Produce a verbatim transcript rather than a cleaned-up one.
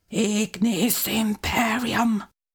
Ignis Imperium.